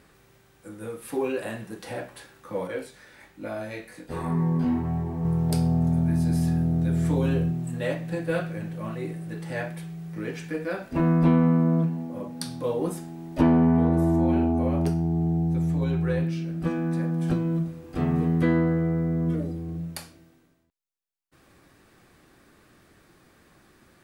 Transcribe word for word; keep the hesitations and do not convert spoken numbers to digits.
the full and the tapped coils, like um, this is the full neck pickup and only the tapped bridge pickup, or both, both full, or the full bridge and tapped.